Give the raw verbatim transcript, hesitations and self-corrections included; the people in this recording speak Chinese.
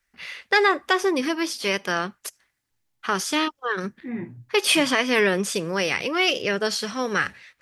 但那但是你会不会觉得好像嗯会缺少一些人情味啊？因为有的时候嘛，